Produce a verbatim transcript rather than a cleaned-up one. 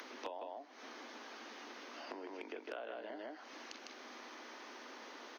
ball. And we can get that in there.